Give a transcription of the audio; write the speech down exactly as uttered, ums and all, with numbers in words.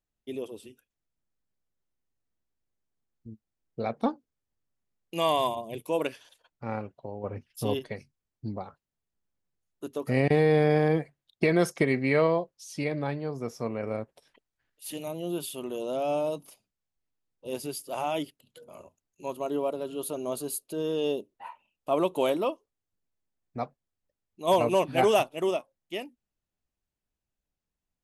Filosofía. ¿Plata? No, el cobre. Al cobre. Sí, Ok, va. te toca. Eh, ¿quién escribió Cien años de soledad? Cien años de soledad. Es este. Ay, claro. No es Mario Vargas Llosa, no es este. ¿Pablo Coelho? No, No, Ra- no, Neruda, Neruda. ¿Quién?